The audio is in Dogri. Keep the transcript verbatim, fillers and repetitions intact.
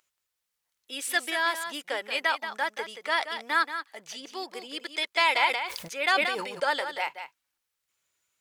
इस अभ्यास गी करने दा उंदा तरीका इन्ना अजीबो गरीब ते भैड़ा ऐ जेड़ा बेहूदा लगदा ऐ।